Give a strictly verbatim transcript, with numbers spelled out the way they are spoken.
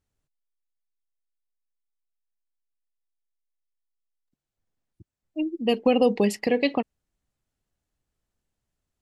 De acuerdo, pues creo que con